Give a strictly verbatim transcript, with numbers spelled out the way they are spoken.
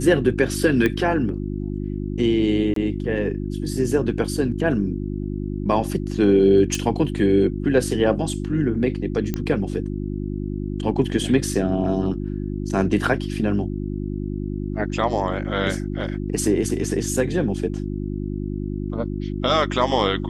airs de personnes calmes et qui a- sous ces airs de personnes calmes, bah en fait, euh, tu te rends compte que plus la série avance, plus le mec n'est pas du tout calme en fait. Tu te rends compte que ce mec, c'est un, c'est un détraqué finalement. Ah, clairement, ouais, Et ouais, c'est ouais. et c'est- et c'est- et c'est- et c'est ça que j'aime en fait. Ouais. Ah, clairement, euh,